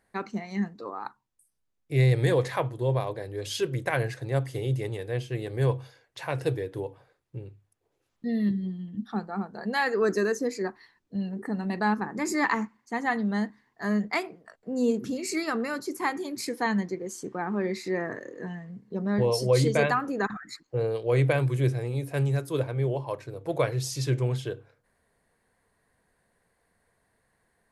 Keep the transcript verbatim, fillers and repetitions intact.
要便宜很多啊。也也没有差不多吧，我感觉是比大城市肯定要便宜一点点，但是也没有差特别多。嗯，嗯，好的好的，那我觉得确实，嗯，可能没办法。但是哎，想想你们，嗯，哎，你平时有没有去餐厅吃饭的这个习惯，或者是嗯，有没有我去吃一些我一般，当地的好吃？嗯，我一般不去餐厅，因为餐厅他做的还没有我好吃呢，不管是西式中式。